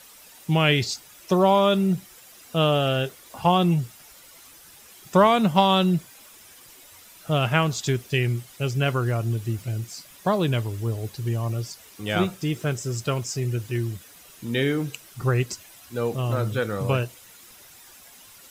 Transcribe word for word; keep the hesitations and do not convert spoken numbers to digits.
my Thrawn, uh, Han, Thrawn, Han, uh, Houndstooth team has never gotten a defense. Probably never will, to be honest. Yeah. Fleet defenses don't seem to do new great. No, nope, um, not generally. But